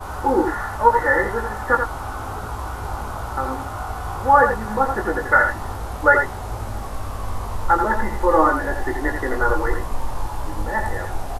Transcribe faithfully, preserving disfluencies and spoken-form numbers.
Ooh, okay, this is kind of... Um, one, you must have been attracted. Like, unless he's put on a significant amount of weight, you met him.